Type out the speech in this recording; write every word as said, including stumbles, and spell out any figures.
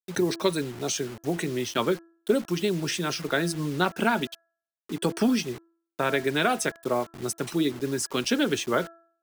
mikrouszkodzeń naszych włókien mięśniowych, które później musi nasz organizm naprawić. I to później ta regeneracja, która następuje, gdy my skończymy wysiłek,